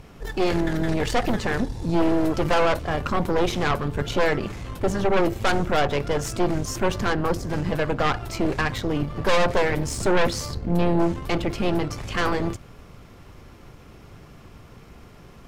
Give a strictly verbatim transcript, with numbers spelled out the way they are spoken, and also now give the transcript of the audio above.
in your second term, you developed a compilation album for charity. This is a really fun project as students, first time most of them have ever got to actually go out there and source new entertainment talent.